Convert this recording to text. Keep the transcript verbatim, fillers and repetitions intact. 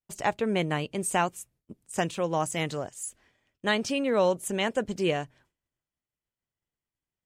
after midnight in South Central Los Angeles. nineteen-year-old Samantha Padilla